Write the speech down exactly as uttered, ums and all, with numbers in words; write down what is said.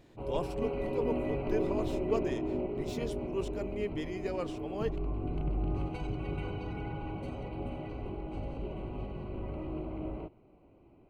দশ লক্ষতম খদ্দের হওয়ার সুবাদে বিশেষ পুরস্কার নিয়ে বেরিয়ে যাওয়ার সময়